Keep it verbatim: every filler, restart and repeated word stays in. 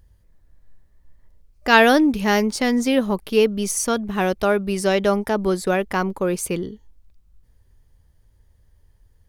কাৰণ ধ্যানচাঁদজীৰ হকীয়ে বিশ্বত ভাৰতৰ বিজয়ডংকা বজোৱাৰ কাম কৰিছিল।